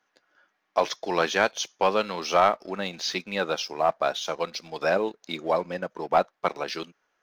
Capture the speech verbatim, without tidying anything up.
Els col·legiats poden usar una insígnia de solapa segons model igualment aprovat per la Junta.